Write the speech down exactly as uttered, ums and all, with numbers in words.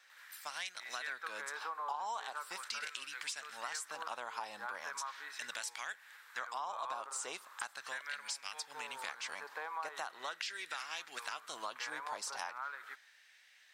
Fine leather goods, all at fifty to eighty percent less than other high-end brands. And the best part? They're all about safe, ethical, and responsible manufacturing. Get that luxury vibe without the luxury price tag.